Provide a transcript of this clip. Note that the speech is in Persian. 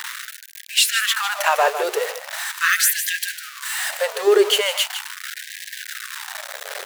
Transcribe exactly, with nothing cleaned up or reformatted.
بیشترش کار تولده. عکس به دور کیک